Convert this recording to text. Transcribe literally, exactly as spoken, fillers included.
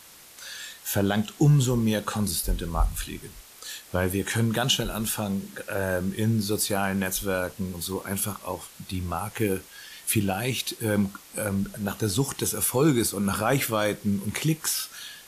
verlangt umso mehr konsistente Markenpflege. Weil wir können ganz schnell anfangen, ähm, in sozialen Netzwerken und so einfach auch die Marke vielleicht ähm, ähm, nach der Sucht des Erfolges und nach Reichweiten und Klicks